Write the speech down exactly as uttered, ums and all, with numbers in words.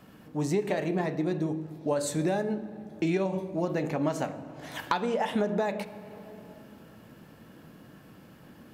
wasiirka arrimaha dibaddu waa Suudaan iyo wadanka Masar Abiy Ahmed Bak